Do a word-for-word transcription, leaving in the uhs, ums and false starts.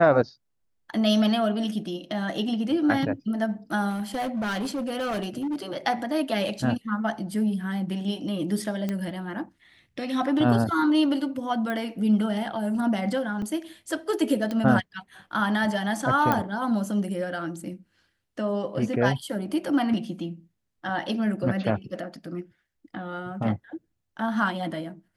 हाँ बस। नहीं, मैंने और भी लिखी थी, अ, एक लिखी थी मैं, अच्छा अच्छा। मतलब अ, शायद बारिश वगैरह हो रही थी मुझे, अ, पता है क्या है एक्चुअली, हाँ यहाँ वा- जो यहाँ है दिल्ली, नहीं दूसरा वाला जो घर है हमारा, तो यहाँ पे हाँ बिल्कुल हाँ सामने बिल्कुल बहुत बड़े विंडो है, और वहाँ बैठ जाओ आराम से, सब कुछ दिखेगा तुम्हें हाँ। बाहर का, आना जाना अच्छा। सारा मौसम दिखेगा आराम से। तो उस दिन ठीक है। बारिश हो रही थी तो मैंने लिखी थी, अ, एक मिनट रुको मैं देख अच्छा। के बताती हूँ तुम्हें, अ, क्या हाँ था, अ, हाँ याद आया।